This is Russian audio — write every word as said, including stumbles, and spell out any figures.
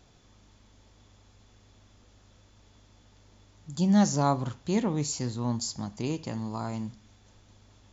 динозавр первый сезон смотреть онлайн